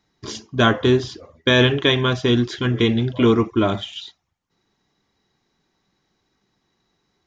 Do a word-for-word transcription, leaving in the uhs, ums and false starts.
That is, parenchyma cells containing chloroplasts.